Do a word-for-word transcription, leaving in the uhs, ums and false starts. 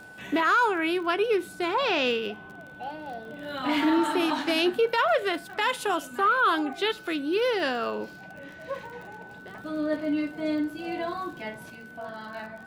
Mallory, what do you say? And you say thank you? That was a special song just for you. Flip in your fins, you don't get too far.